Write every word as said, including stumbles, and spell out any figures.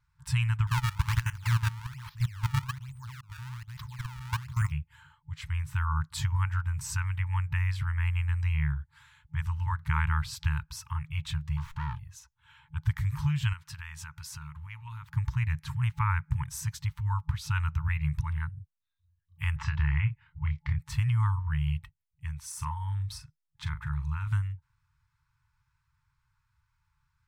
Tina the which means there are two hundred seventy-one days remaining in the year. May the Lord guide our steps on each of these days. At the conclusion of today's episode, we will have completed twenty-five point six four percent of the reading plan. And today, we continue our read in Psalms chapter eleven.